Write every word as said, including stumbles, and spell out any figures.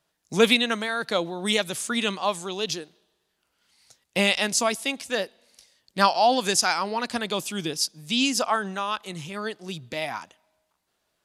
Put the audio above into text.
living in America where we have the freedom of religion. And, and so I think that now all of this, I, I want to kind of go through this. These are not inherently bad.